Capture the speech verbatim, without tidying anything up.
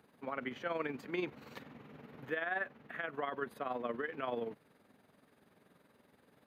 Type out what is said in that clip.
want to be shown. And to me, that had Robert Saleh written all over.